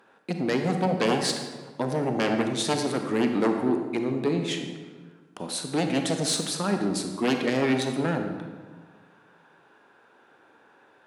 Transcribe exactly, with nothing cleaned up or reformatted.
It may have been based on the remembrances of a great local inundation, possibly due to the subsidence of great areas of land.